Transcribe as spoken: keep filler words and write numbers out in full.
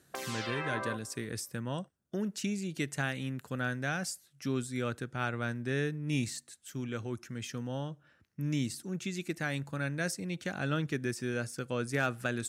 بده در جلسه استماع اون چیزی که تعیین کننده است جزئیات پرونده نیست، طول حکم شما نیست. اون چیزی که تعیین کننده است اینه که الان که رسیده دست قاضی اول